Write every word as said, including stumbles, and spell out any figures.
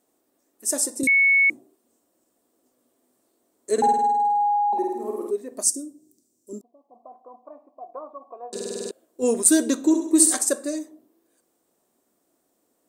Et ça, c'est une autorité parce que on ne peut pas combattre comme principal dans un collège où vous êtes de cours puissent accepter